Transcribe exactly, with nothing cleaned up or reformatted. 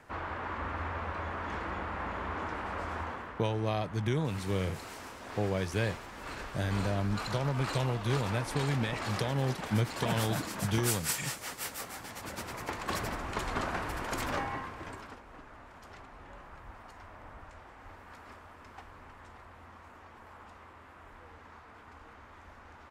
Well, uh, the Doolins were always there. And um, Donald McDonald Doolan, that's where we met. Donald McDonald Doolan.